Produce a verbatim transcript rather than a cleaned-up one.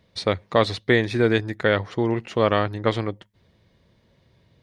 Kaasas peen sidetehnika ja suur hulk sularaha ning asunud